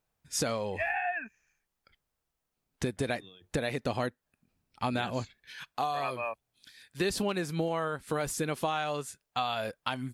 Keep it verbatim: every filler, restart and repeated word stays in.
So yes! did did I did I hit the heart on that yes. one? Um, Bravo. This one is more for us cinephiles. Uh, I'm